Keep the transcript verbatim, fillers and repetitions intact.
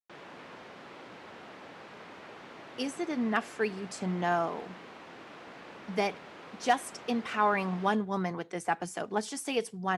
Is it enough for you to know that just empowering one woman with this episode, let's just say it's one